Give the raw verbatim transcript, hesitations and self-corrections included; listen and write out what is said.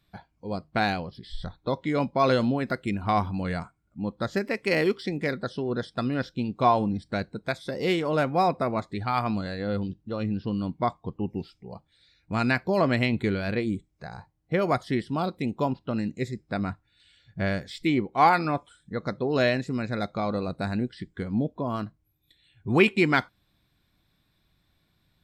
ovat pääosissa. Toki on paljon muitakin hahmoja, mutta se tekee yksinkertaisuudesta myöskin kaunista, että tässä ei ole valtavasti hahmoja, joihin sun on pakko tutustua, vaan nämä kolme henkilöä riittää. He ovat siis Martin Comptonin esittämä Steve Arnott, joka tulee ensimmäisellä kaudella tähän yksikköön mukaan, Vicky Mac